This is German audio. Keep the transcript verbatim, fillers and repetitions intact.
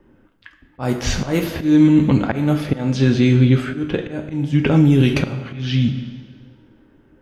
Bei zwei Filmen und einer Fernsehserie führte er in Südamerika Regie.